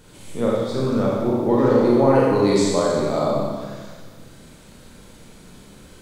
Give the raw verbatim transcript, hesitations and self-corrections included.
You know, soon enough, we're, we're gonna, we want it released by, um,